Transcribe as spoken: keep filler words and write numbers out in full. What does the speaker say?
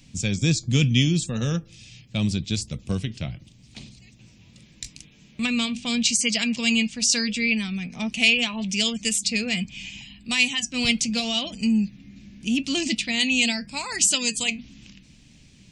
It says this good news for her comes at just the perfect time. My mom phoned. She said, I'm going in for surgery. And I'm like, okay, I'll deal with this too. And my husband went to go out and he blew the tranny in our car. So it's like,